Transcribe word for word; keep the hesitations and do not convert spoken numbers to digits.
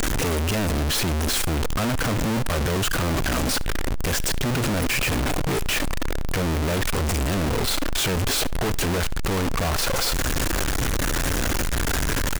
They again receive this food unaccompanied by those compounds, destitute of nitrogen, which, during the life of the animals, serve to support the respiratory process.